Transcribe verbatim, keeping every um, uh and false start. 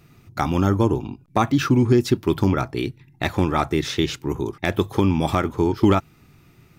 কামনার গরম পার্টি শুরু হয়েছে প্রথম রাতে, এখন রাতের শেষ প্রহর। এতক্ষণ মহার্ঘ সুরা